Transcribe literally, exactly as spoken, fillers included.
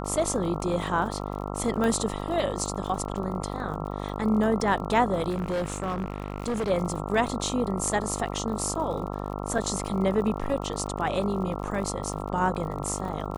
Cecily, dear heart, sent most of hers to the hospital in town, and no doubt gathered in therefrom dividends of gratitude and satisfaction of soul, such as can never be purchased by any mere process of bargain and sale.